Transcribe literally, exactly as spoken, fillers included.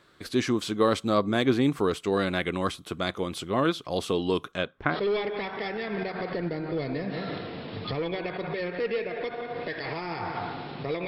Next issue of Cigar Snob magazine for a story on Aganorsa tobacco and cigars. Also look at Pat. Keluar kakaknya mendapatkan bantuan ya. Kalau nggak dapat B L T dia dapat P K H. Kalau